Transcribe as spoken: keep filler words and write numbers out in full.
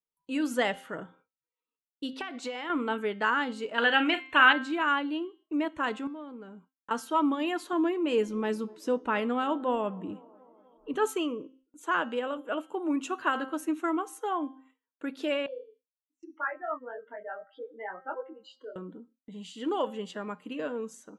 e o Zefra. E que a Jen, na verdade, ela era metade alien e metade humana. A sua mãe é a sua mãe mesmo, mas o seu pai não é o Bob. Então, assim, sabe, ela, ela ficou muito chocada com essa informação. Porque o pai dela não era o pai dela, porque né, ela tava acreditando. A gente, de novo, a gente era uma criança.